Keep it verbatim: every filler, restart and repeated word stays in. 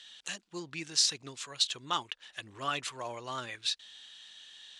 That will be the signal for us to mount and ride for our lives.